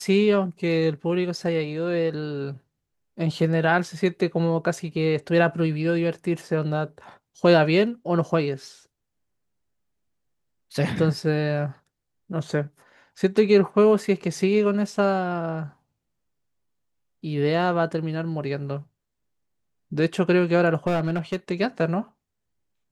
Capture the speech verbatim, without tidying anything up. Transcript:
Sí, aunque el público se haya ido, el... en general se siente como casi que estuviera prohibido divertirse, onda, juega bien o no juegues. Sí. Entonces, no sé. Siento que el juego, si es que sigue con esa idea, va a terminar muriendo. De hecho, creo que ahora lo juega menos gente que antes, ¿no?